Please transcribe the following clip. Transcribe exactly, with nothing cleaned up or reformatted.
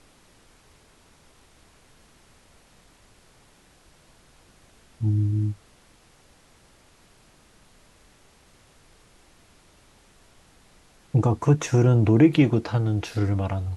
음, 그러니까 그 줄은 놀이기구 타는 줄을 말하는